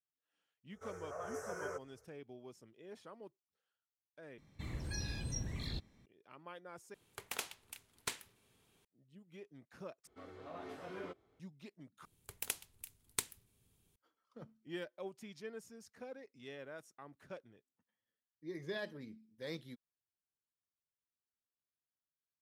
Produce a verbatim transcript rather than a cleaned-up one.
You come up, you come up on this table with some ish. I'm gonna, hey, I might not say you getting cut. You getting cut. Yeah, O T Genesis, cut it. Yeah, that's I'm cutting it. Yeah, exactly. Thank you.